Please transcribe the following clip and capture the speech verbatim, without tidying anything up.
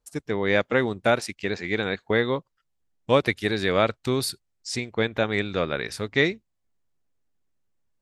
Te voy a preguntar si quieres seguir en el juego o te quieres llevar tus cincuenta mil dólares, ¿ok?